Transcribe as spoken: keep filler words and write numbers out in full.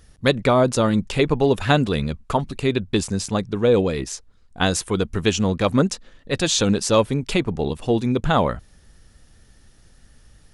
Red Guards are incapable of handling a complicated business like the railways. As for the provisional government, it has shown itself incapable of holding the power.